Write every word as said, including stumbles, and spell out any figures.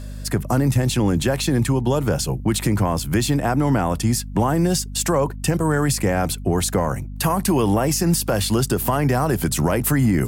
Risk of unintentional injection into a blood vessel, which can cause vision abnormalities, blindness, stroke, temporary scabs, or scarring. Talk to a licensed specialist to find out if it's right for you.